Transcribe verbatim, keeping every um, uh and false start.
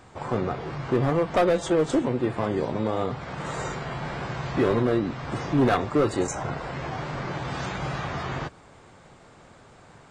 困难。比方说，大概只有这种地方有那么有那么一两个阶材。